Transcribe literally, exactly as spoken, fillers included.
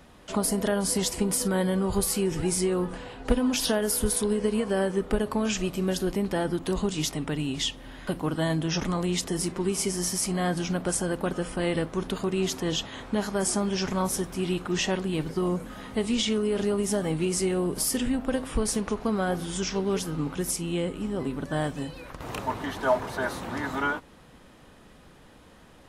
Concentraram-se este fim de semana no Rossio de Viseu para mostrar a sua solidariedade para com as vítimas do atentado terrorista em Paris, recordando os jornalistas e polícias assassinados na passada quarta-feira por terroristas na redação do jornal satírico Charlie Hebdo. A vigília realizada em Viseu serviu para que fossem proclamados os valores da democracia e da liberdade. Porque isto é um processo livre.